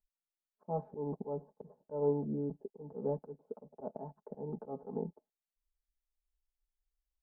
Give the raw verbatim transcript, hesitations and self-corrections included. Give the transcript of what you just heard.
Crossing was the spelling used in the records of the Afghan government.